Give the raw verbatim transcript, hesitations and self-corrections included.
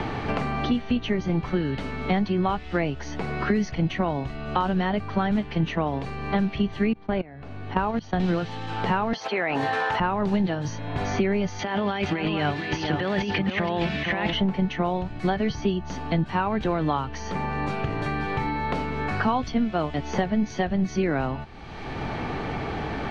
Key features include anti-lock brakes, cruise control, automatic climate control, M P three player, power sunroof, power steering, power windows, Sirius satellite radio, stability control, traction control, leather seats, and power door locks. Call Timbo at seven seven zero,